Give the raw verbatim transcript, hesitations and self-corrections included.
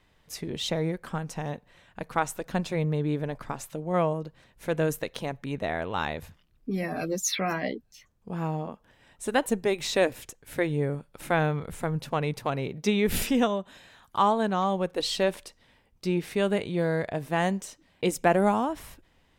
to share your content across the country and maybe even across the world for those that can't be there live. Yeah, that's right. Wow. So that's a big shift for you from from twenty twenty. Do you feel, all in all with the shift, do you feel that your event is better off?